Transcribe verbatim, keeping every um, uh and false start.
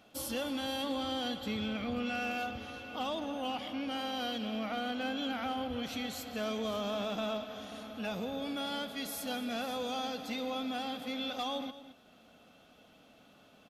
السماوات العلى الرحمن على العرش استوى له ما في السماوات وما في الأرض